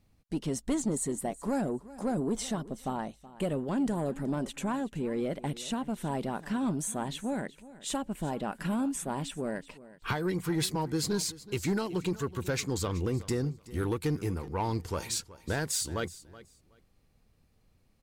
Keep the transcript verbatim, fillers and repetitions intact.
Because businesses that grow, grow with Shopify. Get a one dollar per month trial period at shopify.com slash work. Shopify.com slash work. Hiring for your small business? If you're not looking for professionals on LinkedIn, you're looking in the wrong place. That's like